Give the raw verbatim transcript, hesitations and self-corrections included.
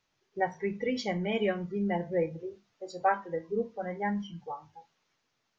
La scrittrice Marion Zimmer Bradley fece parte del gruppo negli anni cinquanta.